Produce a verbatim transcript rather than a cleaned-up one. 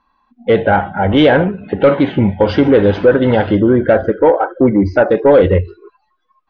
Eta, agian, etorkizun posible desberdinak irudikatzeko akuilu izateko ere.